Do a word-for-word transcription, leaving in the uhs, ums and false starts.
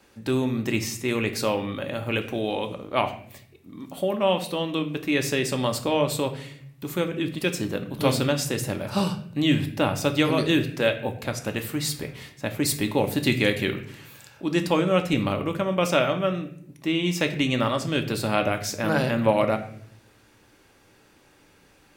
dum, dristig och liksom håller på, ja, hålla avstånd och bete sig som man ska, så då får jag väl utnyttja tiden och ta mm. semester istället. Oh. Njuta. Så att jag var mm. ute och kastade frisbee. Så här frisbee-golf, det tycker jag är kul. Och det tar ju några timmar. Och då kan man bara säga, ja men det är säkert ingen annan som är ute så här dags än en vardag.